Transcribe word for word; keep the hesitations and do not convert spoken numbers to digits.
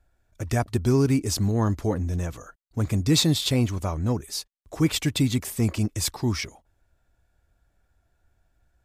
Adaptability is more important than ever. When conditions change without notice, quick strategic thinking is crucial.